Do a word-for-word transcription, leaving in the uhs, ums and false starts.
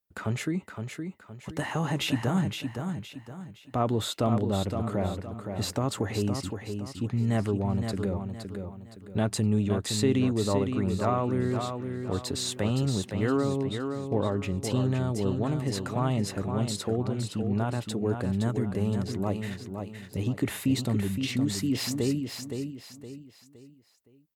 Country? Country? Country? What the hell had she done? Had she done? She done? Pablo stumbled out of the crowd. His thoughts were hazy. He'd never wanted to go. Not to New York City with all the green dollars, or to Spain with euros, or Argentina, where one of his clients had once told him he'd not have to work another day in his life, that he could feast on the juicy estate.